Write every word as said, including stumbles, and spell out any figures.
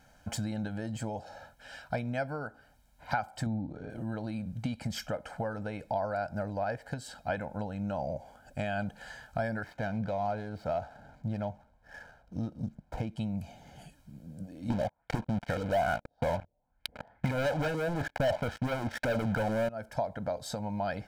to the individual. I never have to really deconstruct where they are at in their life, because I don't really know. And I understand God is, uh, you know, l- taking, you know, taking care of that. So, you know, when the surface really started going, I've talked about some of my